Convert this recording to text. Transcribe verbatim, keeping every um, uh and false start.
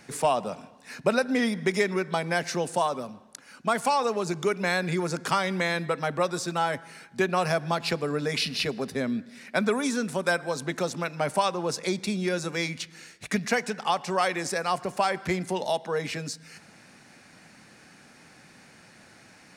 father. But let me begin with my natural father. My father was a good man, he was a kind man, but my brothers and I did not have much of a relationship with him. And the reason for that was because my, my father was eighteen years of age, he contracted arthritis, and after five painful operations,